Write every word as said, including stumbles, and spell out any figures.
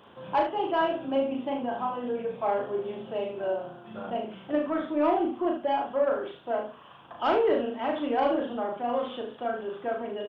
I think I maybe sing the hallelujah part when you sing the no. thing. And of course, we only put that verse, but I didn't, actually others in our fellowship started discovering that